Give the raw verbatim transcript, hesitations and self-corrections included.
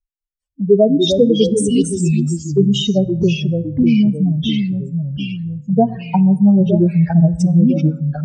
Говоришь, что любишь следствие, увещевать то, что ты не знаешь. Да, она знала железный характер жизни.